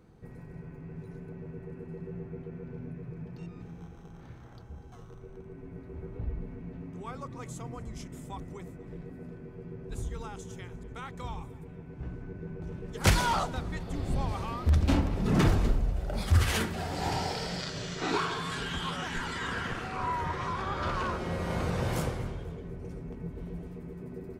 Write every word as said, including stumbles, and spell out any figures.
Do I look like someone you should fuck with? This is your last chance. Back off! You haven't gone that bit too far, huh?